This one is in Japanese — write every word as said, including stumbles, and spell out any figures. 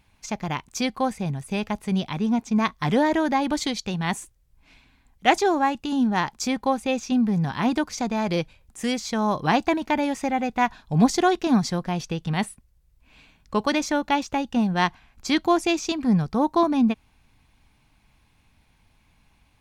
社から中高生の生活にありがちなあるあるを大募集しています。ラジオ ワイティーン は中高生新聞の愛読者である通称ワイタミから寄せられた面白い意見を紹介していきます。ここで紹介した意見は中高生新聞の投稿面で